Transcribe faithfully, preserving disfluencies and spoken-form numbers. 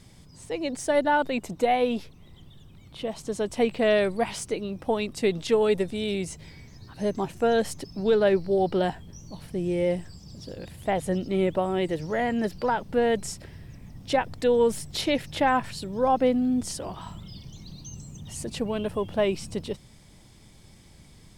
Singing so loudly today, just as I take a resting point to enjoy the views. I've heard my first willow warbler of the year. There's a pheasant nearby, there's wren, there's blackbirds, jackdaws, chiffchaffs, robins. Oh, such a wonderful place to just